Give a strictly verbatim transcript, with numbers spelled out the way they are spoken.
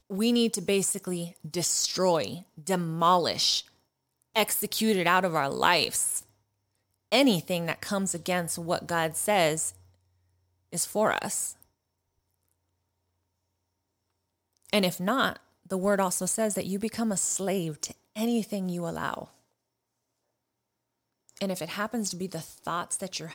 we need to basically destroy, demolish, execute it out of our lives. Anything that comes against what God says is for us. And if not, the word also says that you become a slave to anything you allow. And if it happens to be the thoughts that you're